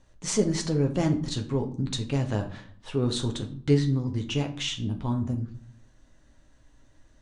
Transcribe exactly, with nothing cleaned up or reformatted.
The sinister event that had brought them together threw a sort of dismal dejection upon them.